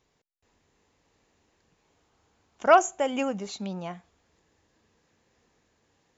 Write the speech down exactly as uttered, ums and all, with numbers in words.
просто любишь меня